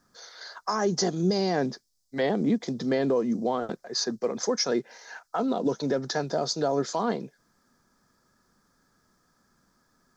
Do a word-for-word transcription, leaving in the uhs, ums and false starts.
I demand, ma'am, you can demand all you want. I said, but unfortunately, I'm not looking to have a ten thousand dollars fine.